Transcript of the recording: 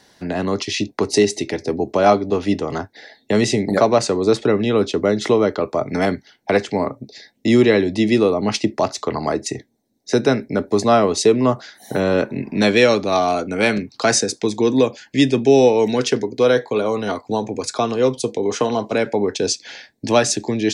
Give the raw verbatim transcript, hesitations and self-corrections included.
ne nočeš iti po cesti, ker te bo pa ja kdo videl, ne. Ja mislim, ja. Kaj pa se bo zdaj spremenilo, če bo en človek ali pa, ne vem, rečemo, jurja ljudi videl, da imaš ti packo na majici. Vse te ne poznajo osebno, ne vejo, da, ne vem, kaj se je sploh zgodilo, videl bo, moče bo kdo rekel, Leone, ako imam popackano jobco, pa bo šel naprej, pa bo čez dvajset sekund že